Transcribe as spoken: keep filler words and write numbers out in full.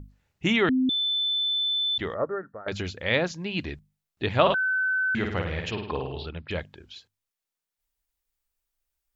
He or your other advisors as needed to help your financial goals and objectives.